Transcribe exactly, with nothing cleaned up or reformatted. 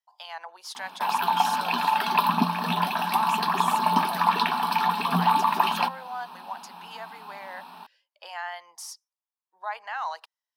and we stretch ourselves so thin in the process. Like, we want to please everyone, we want to be everywhere, and right now, like,